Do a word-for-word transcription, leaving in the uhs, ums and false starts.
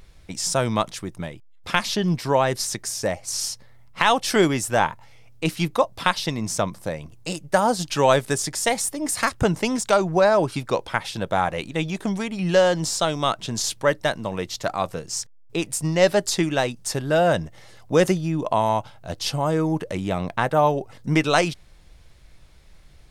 It's so much with me. Passion drives success. How true is that? If you've got passion in something, it does drive the success. Things happen. Things go well if you've got passion about it. You know, you can really learn so much and spread that knowledge to others. It's never too late to learn. Whether you are a child, a young adult, middle-aged,